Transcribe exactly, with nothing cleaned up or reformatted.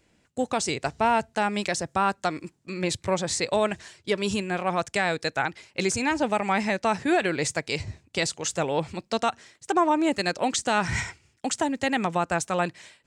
kuka siitä päättää, mikä se päättämisprosessi on ja mihin ne rahat käytetään. Eli sinänsä varmaan ihan jotain hyödyllistäkin keskustelua, mutta tota, sitä mä vaan mietin, että onko tämä onko tämä nyt enemmän vaan tästä tällainen